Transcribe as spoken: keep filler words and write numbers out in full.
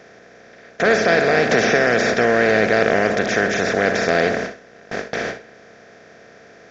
First, I'd like to share a story I got off the church's website.